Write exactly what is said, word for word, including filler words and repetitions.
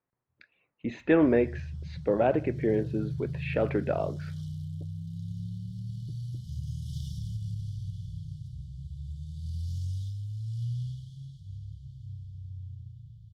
He still makes sporadic appearances with Shelter Dogs.